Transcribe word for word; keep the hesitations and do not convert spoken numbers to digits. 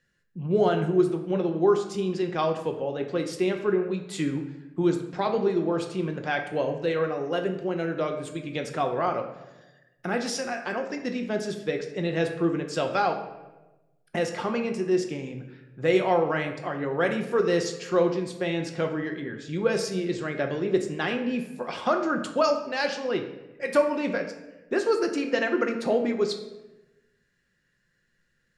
one, who was the, one of the worst teams in college football. They played Stanford in week two, who is probably the worst team in the Pac twelve. They are an eleven-point underdog this week against Colorado. And I just said, I, I don't think the defense is fixed, and it has proven itself out. As coming into this game, they are ranked. Are you ready for this? Trojans fans, cover your ears. U S C is ranked, I believe it's ninety, one hundred twelfth nationally in total defense. This was the team that everybody told me was